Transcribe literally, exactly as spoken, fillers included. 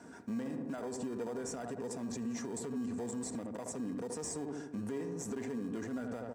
My, na rozdíl devadesát procent řidičů osobních vozů, jsme v pracovním procesu, vy zdržení doženete.